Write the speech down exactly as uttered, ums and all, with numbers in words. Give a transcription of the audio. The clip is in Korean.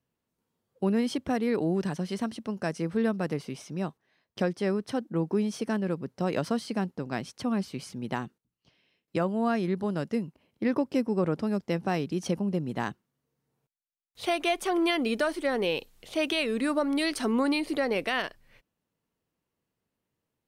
오는 십팔 일 오후 다섯 시 삼십 분까지 훈련받을 수 있으며 결제 후 첫 로그인 시간으로부터 여섯 시간 동안 시청할 수 있습니다. 영어와 일본어 등 일곱 개 국어로 통역된 파일이 제공됩니다. 세계 청년 리더 수련회, 세계 의료법률 전문인 수련회가